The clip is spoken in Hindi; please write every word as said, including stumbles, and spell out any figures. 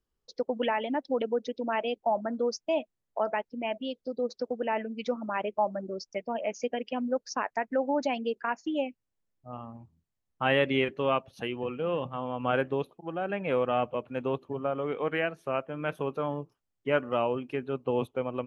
दोस्तों को बुला लेना, थोड़े बहुत जो तुम्हारे कॉमन दोस्त है, और बाकी मैं भी एक दो दोस्तों को बुला लूंगी जो हमारे कॉमन दोस्त है। तो ऐसे करके हम लोग सात आठ लोग हो जाएंगे, काफी है। हाँ हाँ यार, ये तो आप सही बोल रहे हो। हम हमारे दोस्त को बुला लेंगे और आप अपने दोस्त को बुला लोगे। और यार साथ में मैं सोच रहा हूँ, यार राहुल के जो दोस्त है, मतलब